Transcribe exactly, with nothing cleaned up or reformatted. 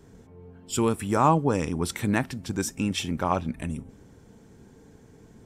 So if Yahweh was connected to this ancient god in any way,